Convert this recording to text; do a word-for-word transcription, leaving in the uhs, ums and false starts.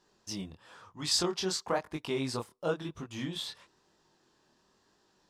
Researchers crack the case of ugly produce